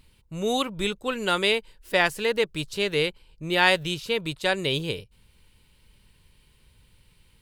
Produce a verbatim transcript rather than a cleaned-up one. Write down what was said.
मूर बिल्कुल नमें फैसले दे पिच्छें दे न्यायधीशें बिच्चा नेईं हे।